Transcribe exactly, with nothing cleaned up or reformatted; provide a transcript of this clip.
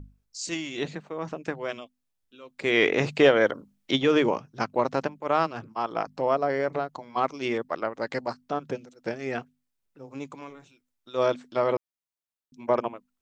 Sí, es que fue bastante bueno. Lo que es que, a ver, y yo digo, la cuarta temporada no es mala. Toda la guerra con Marley, eh, la verdad que es bastante entretenida. Lo único malo es lo del- la verdad, bar no me